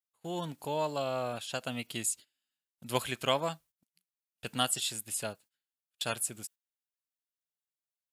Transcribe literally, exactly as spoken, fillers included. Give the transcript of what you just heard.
Хун, кола, ще там якісь двохлітрова, п'ятнадцять шістдесят в чарці.